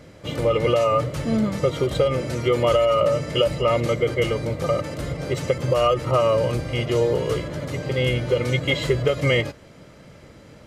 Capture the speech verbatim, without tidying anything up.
वलवला, खसूसन जो हमारा किला सलाम नगर के लोगों का इस्तकबाल था, उनकी जो इतनी गर्मी की शिद्दत में